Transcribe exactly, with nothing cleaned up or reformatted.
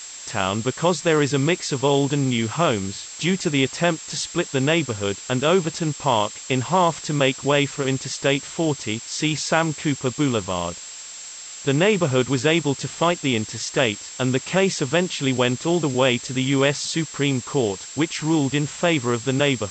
town because there is a mix of old and new homes, due to the attempt to split the neighborhood, and Overton Park, in half to make way for Interstate forty, see Sam Cooper Boulevard. The neighborhood was able to fight the interstate, and the case eventually went all the way to the U S Supreme Court, which ruled in favor of the neighborhood.